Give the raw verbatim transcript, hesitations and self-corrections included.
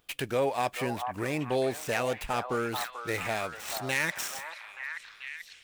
to-go options, grain bowls, salad toppers. They have snacks.